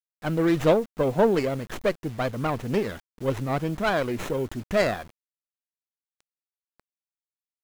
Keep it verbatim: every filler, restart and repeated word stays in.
and the result, though wholly unexpected by the mountaineer, was not entirely so to Tad.